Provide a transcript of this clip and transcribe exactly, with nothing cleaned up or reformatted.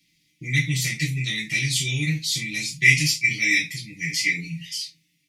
Una constante fundamental en su obra son las bellas y radiantes mujeres y heroínas.